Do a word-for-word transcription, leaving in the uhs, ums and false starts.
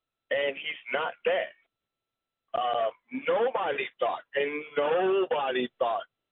and he's not that. Uh, nobody thought, and nobody thought